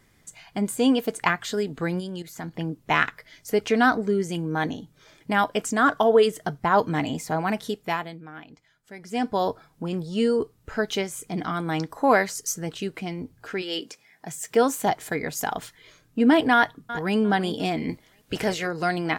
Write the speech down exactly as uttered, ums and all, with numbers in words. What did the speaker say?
and seeing if it's actually bringing you something back so that you're not losing money. Now, it's not always about money, so I want to keep that in mind. For example, when you purchase an online course so that you can create a skill set for yourself, you might not bring money in because you're learning that